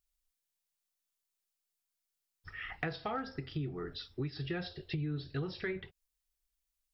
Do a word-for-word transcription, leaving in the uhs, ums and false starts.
As far as the keywords, we suggest to use Illustrate